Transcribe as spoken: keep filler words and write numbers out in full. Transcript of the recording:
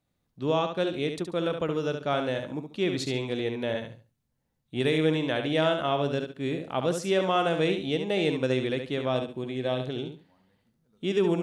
துஆக்கள் ஏற்றுக்கொள்ளப்படுவதற்கான முக்கிய விஷயங்கள் என்ன? இறைவனின் அடியான் ஆவதற்கு அவசியமானவை என்ன என்பதை விளக்கியவாறு கூறுகிறார்கள். இது